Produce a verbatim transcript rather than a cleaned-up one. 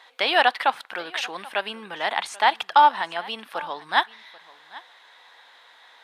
Det gjør at kraftproduksjonen fra vindmøller er sterkt avhengig av vindforholdene,